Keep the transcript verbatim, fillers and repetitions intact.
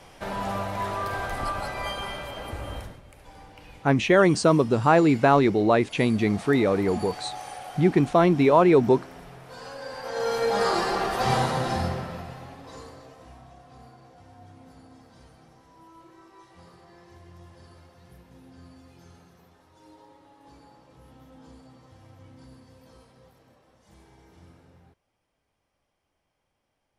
I'm sharing some of the highly valuable life-changing free audiobooks. You can find the audiobook